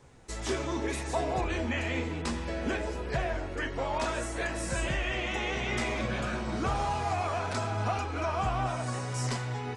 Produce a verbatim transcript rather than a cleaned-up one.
To his holy name, lift every voice and sing.